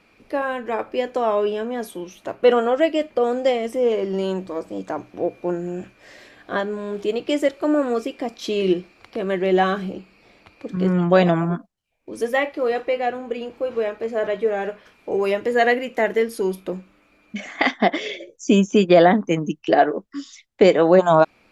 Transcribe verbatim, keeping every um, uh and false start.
Música rápida todavía me asusta, pero no reggaetón de ese lento, así tampoco. No. Ah, mm, tiene que ser como música chill, que me relaje, porque si Mm, no, Bueno, usted sabe que voy a pegar un brinco y voy a empezar a llorar o voy a empezar a gritar del susto. sí, sí, ya la entendí, claro. Pero bueno,